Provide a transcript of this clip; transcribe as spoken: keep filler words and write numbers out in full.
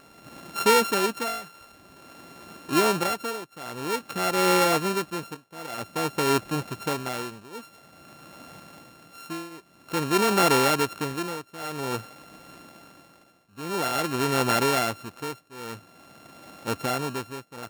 Se aici e un braț rocarului care ajunge prin frântarea asta, asta e punctul cel mai îngust. Și când vine marea, deci când vine oceanul din larg, vine marea și crește oceanul, deci este la